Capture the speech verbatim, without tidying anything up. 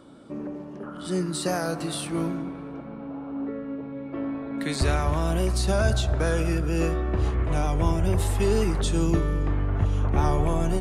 inside this room, 'cause I wanna touch you, baby, and I wanna feel you too. I wanna